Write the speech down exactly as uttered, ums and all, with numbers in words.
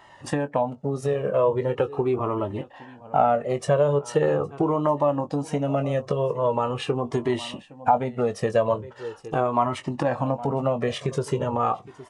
Tom ক্রুজের অভিনয়টা খুবই ভালো লাগে। আর এছাড়া হচ্ছে পুরনো বা নতুন সিনেমা নিয়ে তো মানুষের মধ্যে বেশ আবেগ রয়েছে, যেমন মানুষ কিন্তু এখনো পুরনো বেশ কিছু সিনেমা